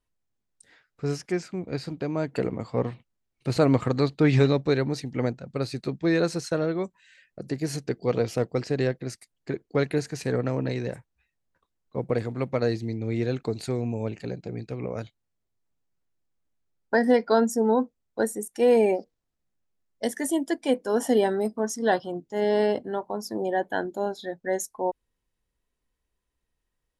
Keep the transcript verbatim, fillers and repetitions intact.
Pues es que es un, es un tema que a lo mejor, pues a lo mejor no- tú y yo no podríamos implementar, pero si tú pudieras hacer algo, ¿a ti qué se te ocurre? O sea, ¿cuál sería, crees, que- cre- cuál crees que sería una buena idea? Como por ejemplo para disminuir el consumo o el calentamiento global. Pues el consumo, pues es que, es que siento que todo sería mejor si la gente no consumiera tantos refrescos